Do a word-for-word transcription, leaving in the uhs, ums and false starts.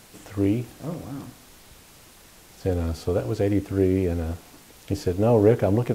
three. Oh, wow. And uh, so that was eighty-three, and uh, he said, no, Rick, I'm looking